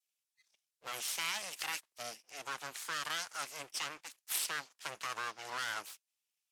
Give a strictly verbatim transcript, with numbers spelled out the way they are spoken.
Mae lle i gredu ei fod yn chwarae oedd injan becso pan gafodd ei ladd.